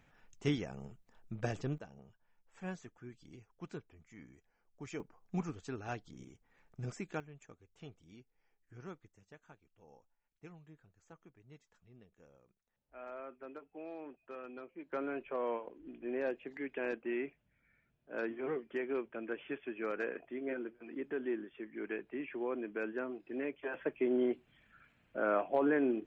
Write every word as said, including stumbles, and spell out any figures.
대양 발점당 프랑스 국기 구접든주 구숍 무주도 질라기 능시 관련 쪽의 텐디 유럽이 대작하기도 대롱리 관계 사고 베네디 당리는 그 아 단단고 능시 관련 쪽 디네아 집주자디 유럽 계급 단다 시스조래 딩엘 이탈리 시스조래 디슈원 벨gium 디네 캐사케니 홀랜드